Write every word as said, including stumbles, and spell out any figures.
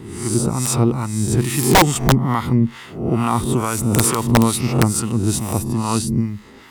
gewisse Anzahl an Zertifizierungspunkten machen, um nachzuweisen, dass sie auf dem neuesten Stand sind und wissen, was die neuesten